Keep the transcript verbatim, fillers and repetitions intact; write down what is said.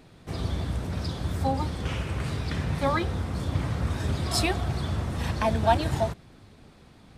four, three, two, and one. You hold.